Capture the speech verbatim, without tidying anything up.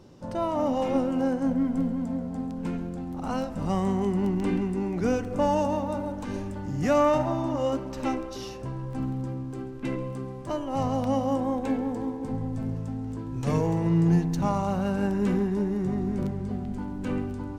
Darling, I've hungered for your touch a long, lonely time.